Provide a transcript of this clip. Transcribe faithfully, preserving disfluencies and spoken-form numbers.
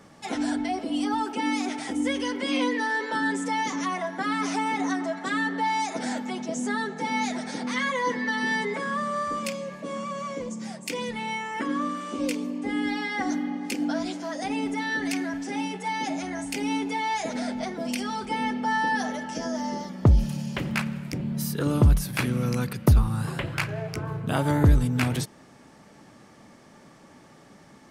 Baby, you'll get sick of being the monster out of my head, under my bed. Think you're something out of my nightmares, standing right there. But if I lay down and I play dead and I stay dead, then will you get bored of killing me? Silhouettes of you are like a taunt. Never really noticed.